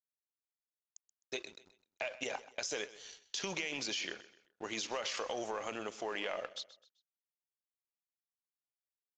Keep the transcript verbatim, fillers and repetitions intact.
Yeah, I said it. Two games this year where he's rushed for over one hundred forty yards.